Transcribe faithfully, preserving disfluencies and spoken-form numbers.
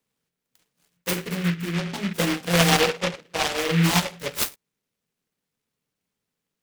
El primitivo cantón real ocupaba el margen.